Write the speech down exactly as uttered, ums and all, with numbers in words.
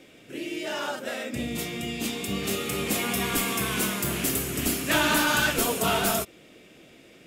Brilla de mí. Ya no va.